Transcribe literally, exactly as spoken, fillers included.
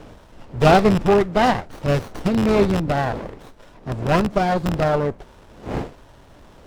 Davenport Bass has ten million dollars of one thousand dollars